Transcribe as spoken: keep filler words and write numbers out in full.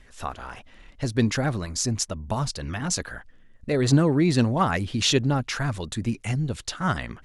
thought I, has been traveling since the Boston Massacre. There is no reason why he should not travel to the end of time.